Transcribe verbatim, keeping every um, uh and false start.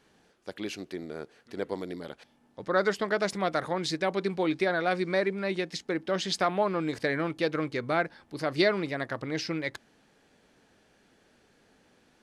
θα κλείσουν την, την επόμενη μέρα. Ο πρόεδρος των καταστηματαρχών ζητά από την πολιτεία να λάβει μέριμνα για τις περιπτώσεις σταμώνων νυχτερινών κέντρων και μπαρ που θα βγαίνουν για να καπνίσουν